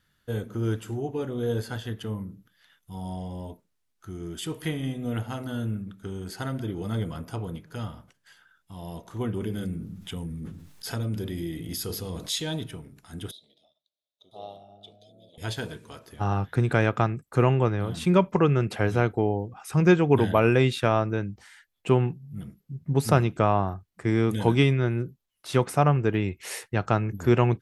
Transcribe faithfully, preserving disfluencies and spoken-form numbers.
네, 그 조호바르에 사실 좀, 어, 그 쇼핑을 하는 그 사람들이 워낙에 많다 보니까, 어, 그걸 노리는 좀 사람들이 있어서 치안이 좀 안 좋습니다. 그거 좀 당연히 하셔야 될 것 같아요. 아, 그러니까 약간 그런 거네요. 네, 싱가포르는 잘 네, 살고 상대적으로 네, 말레이시아는 좀 음, 못 음, 사니까 그 거기에 네네, 있는 지역 사람들이 약간 음, 그런